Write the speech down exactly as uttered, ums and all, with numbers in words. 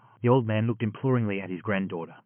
The old man looked imploringly at his granddaughter.